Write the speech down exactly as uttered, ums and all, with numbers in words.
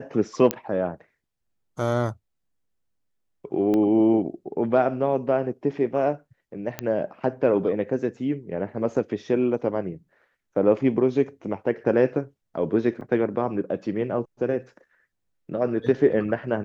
للصبح يعني. اه. و- وبقى بنقعد بقى نتفق بقى ان احنا حتى لو بقينا كذا تيم، يعني احنا مثلا في الشله ثمانية، فلو في بروجكت محتاج ثلاثة او بروجكت محتاج أربعة بنبقى تيمين او ثلاثة. نقعد نتفق ان احنا